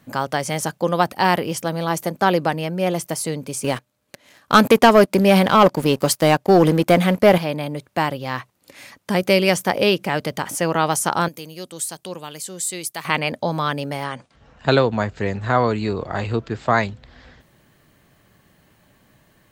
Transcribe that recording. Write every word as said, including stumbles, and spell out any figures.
Kaltaisensa kun ovat ääri-islamilaisten talibanien mielestä syntisiä. Antti tavoitti miehen alkuviikosta ja kuuli, miten hän perheineen nyt pärjää. Taiteilijasta ei käytetä seuraavassa Antin jutussa turvallisuussyistä hänen omaa nimeään. Hello my friend, how are you? I hope you're fine.